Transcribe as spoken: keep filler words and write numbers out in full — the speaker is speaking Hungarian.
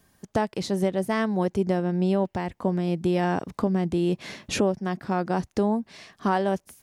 és azért az elmúlt időben mi jó pár komédia, komedi sót meghallgattunk. Hallott,